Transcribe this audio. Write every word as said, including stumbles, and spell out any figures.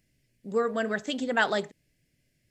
we're, when we're thinking about like